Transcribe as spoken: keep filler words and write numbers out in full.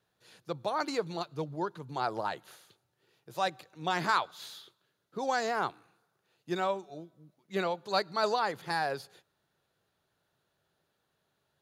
The body of my, the work of my life. It's like my house, who I am. You know, you know, like my life has